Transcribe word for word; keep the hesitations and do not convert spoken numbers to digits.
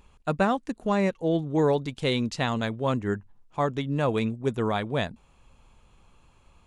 About the quiet old world decaying town I wondered, hardly knowing whither I went.